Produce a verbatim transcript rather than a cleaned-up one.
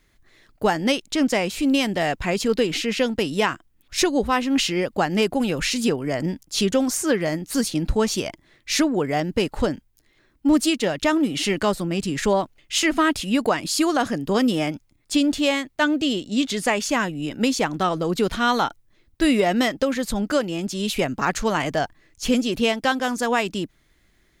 馆内正在训练的排球队师生被压。事故发生时，馆内共有十九人，其中四人自行脱险，十五人被困。目击者张女士告诉媒体说，事发体育馆修了很多年，今天当地一直在下雨，没想到楼就塌了。队员们都是从各年级选拔出来的，前几天刚刚在外地